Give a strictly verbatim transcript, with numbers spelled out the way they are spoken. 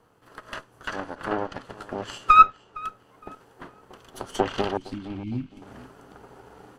Trzeba tak jak też, co wcześniej robili.